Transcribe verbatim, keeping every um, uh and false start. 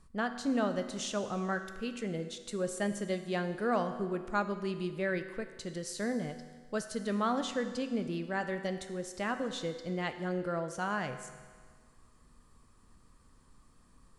Not to know that to show a marked patronage to a sensitive young girl who would probably be very quick to discern it was to demolish her dignity rather than to establish it in that young girl's eyes.